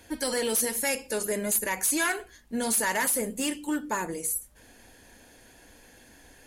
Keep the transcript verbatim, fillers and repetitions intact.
de los efectos de nuestra acción nos hará sentir culpables.